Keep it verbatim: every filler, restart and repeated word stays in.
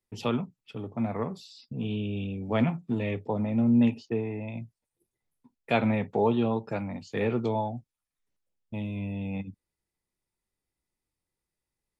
solo, solo con arroz. Y bueno, le ponen un mix de carne de pollo, carne de cerdo, eh,